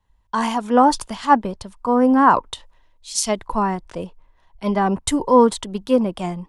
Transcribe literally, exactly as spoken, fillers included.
"I have lost the habit of going out," she said quietly, "and I'm too old to begin again.